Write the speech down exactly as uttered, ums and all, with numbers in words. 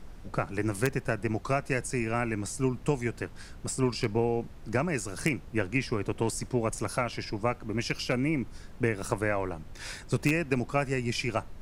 לנווט את הדמוקרטיה הצעירה למסלול טוב יותר, מסלול שבו גם האזרחים ירגישו את אותו סיפור הצלחה ששווק במשך שנים ברחבי העולם. זאת תהיה דמוקרטיה ישירה.